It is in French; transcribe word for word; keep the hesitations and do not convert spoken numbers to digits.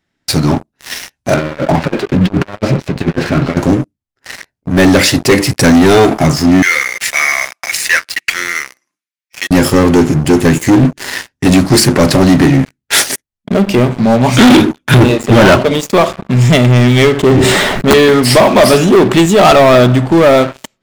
pseudo. Euh, en fait, de base, ça devait être un dragon, mais l'architecte italien a voulu, euh, enfin, a fait un petit peu une erreur de, de calcul, et du coup, c'est parti en libellule. Ok, bon, bon. C'est voilà comme histoire. Mais ok. Mais bon, bah vas-y, au plaisir. Alors, euh, du coup, euh,